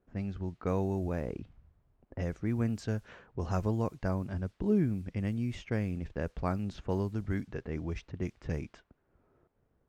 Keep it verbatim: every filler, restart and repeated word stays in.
things will go away. Every winter will have a lockdown and a bloom in a new strain if their plans follow the route that they wish to dictate.